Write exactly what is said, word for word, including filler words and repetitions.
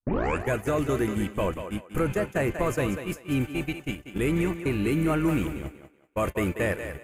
Gazzoldo degli Ippoliti progetta e posa infissi in P V T, legno e legno alluminio. Porte interne,